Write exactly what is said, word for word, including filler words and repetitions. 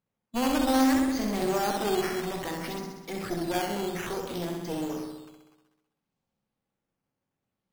Monoman se negó a producir la canción, en su lugar lo hizo Ian Taylor.